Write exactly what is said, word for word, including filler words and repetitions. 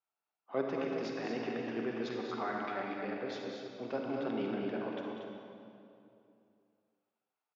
Heute gibt es einige Betriebe des lokalen Kleingewerbes und ein Unternehmen der Automobilbranche.